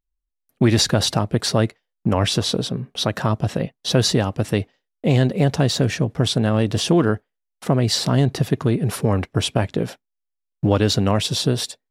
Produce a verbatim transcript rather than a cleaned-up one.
We discuss topics like narcissism, psychopathy, sociopathy, and antisocial personality disorder from a scientifically informed perspective. What is a narcissist?